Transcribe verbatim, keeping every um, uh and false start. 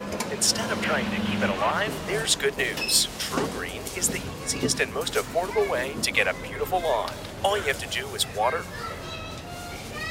Instead of trying to keep it alive, there's good news. TruGreen is the easiest and most affordable way to get a beautiful lawn. All you have to do is water,